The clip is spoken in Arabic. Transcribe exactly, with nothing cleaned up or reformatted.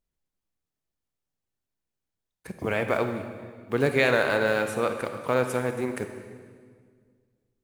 كانت مرعبة قوي. بقول لك ايه، انا انا سواء ك- قلعة صلاح الدين كانت